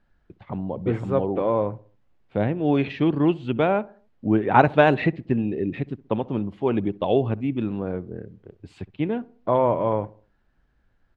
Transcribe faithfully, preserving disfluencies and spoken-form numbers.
بتحم... بالظبط بيحمروه. اه. فاهم؟ ويحشوا الرز بقى. وعارف بقى الحته ال- الحته الطماطم اللي من فوق اللي بيقطعوها دي بالم... بالسكينه. اه اه.